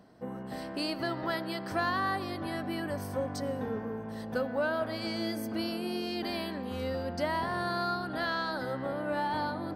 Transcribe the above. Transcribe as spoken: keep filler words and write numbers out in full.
Even when you're crying, you're beautiful too. The world is beating you down. I'm around.